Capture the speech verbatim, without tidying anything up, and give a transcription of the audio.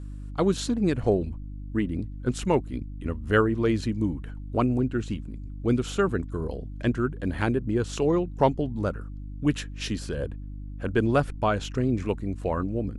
I was sitting at home, reading and smoking in a very lazy mood one winter's evening, when the servant girl entered and handed me a soiled, crumpled letter, which, she said, had been left by a strange-looking foreign woman.